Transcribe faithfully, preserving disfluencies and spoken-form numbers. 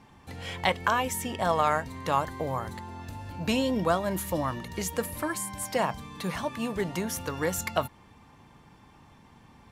at I C L R dot org. Being well informed is the first step to help you reduce the risk of